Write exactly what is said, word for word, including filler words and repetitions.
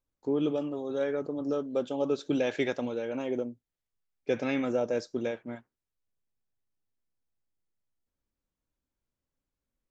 School बंद हो जाएगा तो मतलब बच्चों का तो स्कूल लाइफ ही खत्म हो जाएगा ना एकदम। कितना ही मजा आता है स्कूल लाइफ में।